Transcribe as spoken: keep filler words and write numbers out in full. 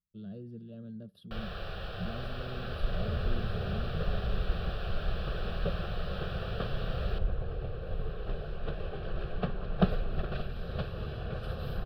اللي عايز اللي يعمل نفسه اللي عايز اللي يعمل نفسه